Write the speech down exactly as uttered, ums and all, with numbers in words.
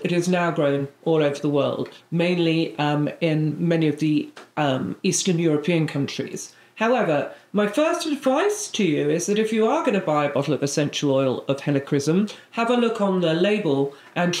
It is now grown all over the world, mainly um, in many of the um, Eastern European countries. However, my first advice to you is that if you are going to buy a bottle of essential oil of helichrysum, have a look on the label and